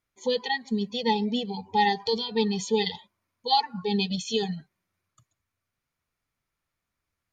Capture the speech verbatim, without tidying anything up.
Fue transmitida en vivo para toda Venezuela por Venevisión.